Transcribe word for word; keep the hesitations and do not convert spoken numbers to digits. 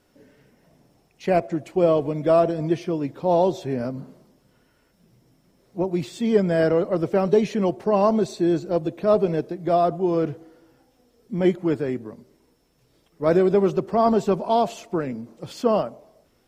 chapter twelve, when God initially calls him, what we see in that are, are the foundational promises of the covenant that God would make with Abram. Right? There was the promise of offspring, a son.